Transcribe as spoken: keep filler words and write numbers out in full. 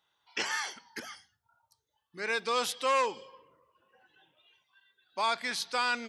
मेरे दोस्तों, पाकिस्तान